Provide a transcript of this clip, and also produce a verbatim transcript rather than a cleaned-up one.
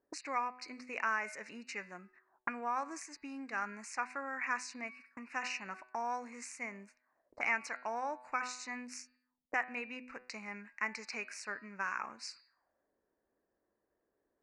dropped into the eyes of each of them, and while this is being done, the sufferer has to make a confession of all his sins, to answer all questions that may be put to him, and to take certain vows.